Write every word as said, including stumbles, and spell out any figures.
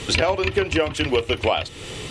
was held in conjunction with the class.